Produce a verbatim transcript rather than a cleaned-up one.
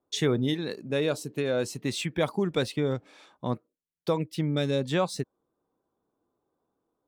chez O'Neill. D'ailleurs, c'était, euh, c'était super cool parce que en tant que team manager, c'est